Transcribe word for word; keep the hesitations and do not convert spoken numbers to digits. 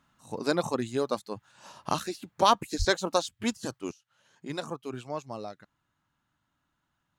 Δεν είναι χορηγείο ούτε αυτό. Αχ, έχει πάπιες έξω από τα σπίτια τους. Είναι αγροτουρισμός, μαλάκα.